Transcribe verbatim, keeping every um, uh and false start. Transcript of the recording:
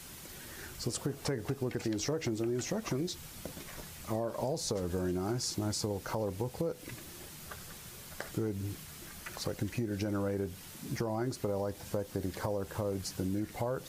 So let's quick, take a quick look at the instructions, and the instructions are also very nice. Nice little color booklet. Good, looks like computer generated drawings, but I like the fact that he color codes the new part.